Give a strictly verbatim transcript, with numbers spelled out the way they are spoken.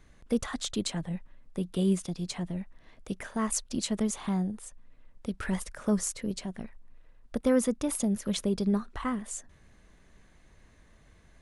They touched each other, they gazed at each other, they clasped each other's hands, they pressed close to each other, but there was a distance which they did not pass.